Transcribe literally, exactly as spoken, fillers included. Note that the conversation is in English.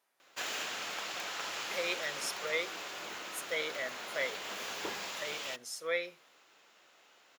Pay and spray, stay and pray. Pay and sway.